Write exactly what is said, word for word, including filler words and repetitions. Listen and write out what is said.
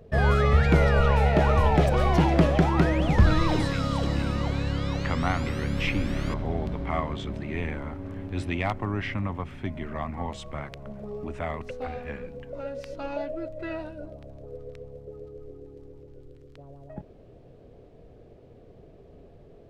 Commander-in-chief of all the powers of the air is the apparition of a figure on horseback without a head. I side with death.